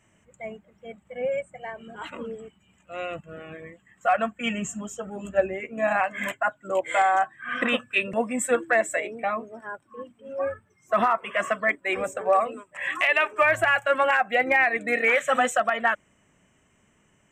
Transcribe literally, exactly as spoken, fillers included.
Thank you, Pedro. Salamat, Pete. Uh-huh. So, anong feelings mo sa buong gali nga mo tatlo ka tricking? Muging surprise sa ikaw? Happy, Pete. So, happy ka sa birthday mo sa buong? And of course, sa ato mga abyan nga, dire, sabay-sabay natin.